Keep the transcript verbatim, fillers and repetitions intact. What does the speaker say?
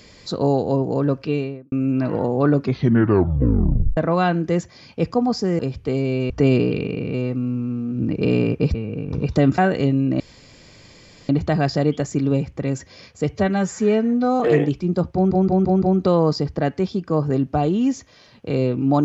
o, o, o lo que o, o lo que genera interrogantes es cómo se este, este, eh, está en, en estas gallaretas silvestres. Se están haciendo sí. en distintos puntos, puntos estratégicos del país, eh,